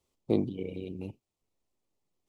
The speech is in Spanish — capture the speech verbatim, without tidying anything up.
Muy bien.